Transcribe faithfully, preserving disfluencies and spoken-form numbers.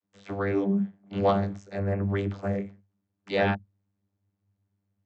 through once and then replay. Yeah.